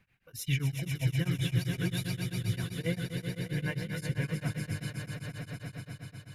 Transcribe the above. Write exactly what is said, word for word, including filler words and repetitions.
Si je vous comprends bien, monsieur Zébeus, le natif, c'est la